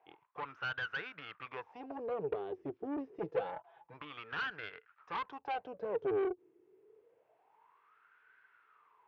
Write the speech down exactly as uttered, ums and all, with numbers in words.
Kwa msaada zaidi piga simu namba sifuri sita mbili nane tatu tatu tatu.